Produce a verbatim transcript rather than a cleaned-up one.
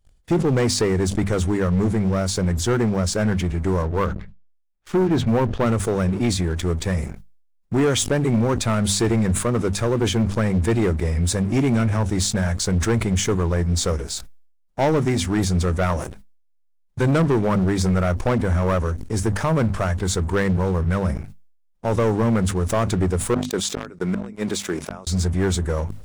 People may say it is because we are moving less and exerting less energy to do our work. Food is more plentiful and easier to obtain. We are spending more time sitting in front of the television playing video games and eating unhealthy snacks and drinking sugar-laden sodas. All of these reasons are valid. The number one reason that I point to, however, is the common practice of grain roller milling. Although Romans were thought to be the first to have started the milling industry thousands of years ago,